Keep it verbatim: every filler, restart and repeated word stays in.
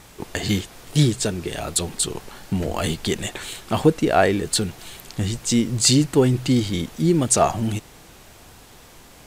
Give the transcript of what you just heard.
hi ti chan ge a jong chu mo ai ki ne a hoti ai le chun hi G twenty hi i ma cha hung hi